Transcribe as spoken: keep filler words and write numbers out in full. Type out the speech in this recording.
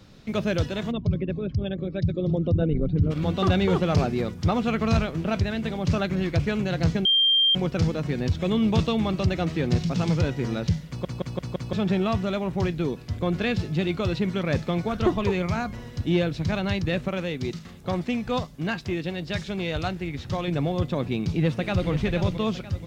cinco cero, teléfono por el que te puedes poner en contacto con un montón de amigos, un montón de amigos de la radio. Vamos a recordar rápidamente cómo está la clasificación de la canción de vuestras votaciones. Con un voto, un montón de canciones, pasamos a decirlas. Cousins in Love de Level cuarenta y dos. Con tres, Jericho de Simply Red. Con cuatro, Holiday Rap y el Sahara Night de F R David. Con cinco, Nasty de Janet Jackson y Atlantic Calling de Model Talking. Y destacado con siete votos,